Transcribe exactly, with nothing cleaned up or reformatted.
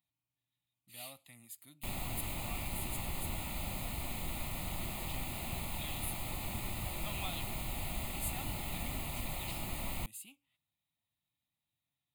бяла тениска,